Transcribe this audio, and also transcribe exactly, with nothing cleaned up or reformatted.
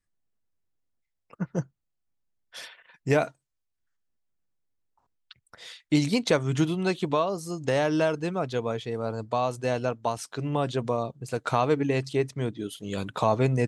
Ya ilginç ya, vücudundaki bazı değerlerde mi acaba şey var? Yani bazı değerler baskın mı acaba? Mesela kahve bile etki etmiyor diyorsun yani. Kahvenin